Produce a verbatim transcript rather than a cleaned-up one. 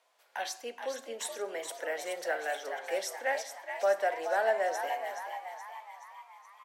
Els tipus d'instruments presents en les orquestres pot arribar a la desena.